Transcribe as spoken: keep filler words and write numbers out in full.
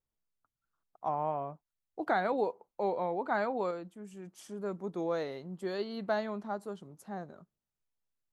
哦，我感觉我，哦哦，我感觉我就是吃的不多诶。你觉得一般用它做什么菜呢？